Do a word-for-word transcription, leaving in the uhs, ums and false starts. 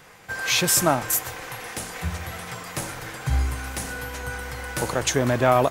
šestnáct. Pokračujeme dál.